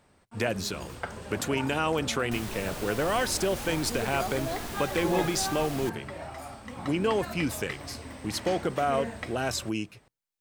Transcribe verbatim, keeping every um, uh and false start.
Dead Zone. Between now and training camp, where there are still things to happen, but they will be slow moving. We know a few things. We spoke about last week